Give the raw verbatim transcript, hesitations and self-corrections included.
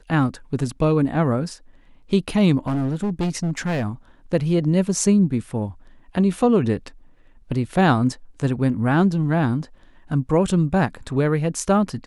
out with his bow and arrows, he came on a little beaten trail that he had never seen before, and he followed it. But he found that it went round and round, and brought him back to where he had started.